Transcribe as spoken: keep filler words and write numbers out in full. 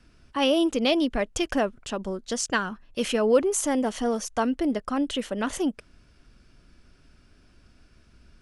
I ain't in any particular trouble just now, if you wouldn't send a fellow stumping the country for nothing.